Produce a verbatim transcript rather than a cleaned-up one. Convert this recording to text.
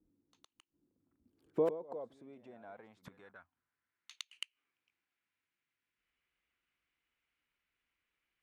Four cups wey Jane arrange together.